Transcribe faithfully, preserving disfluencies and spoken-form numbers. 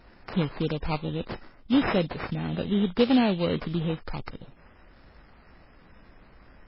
Here, Fyodor Pavlovitch, you said just now that we had given our word to behave properly.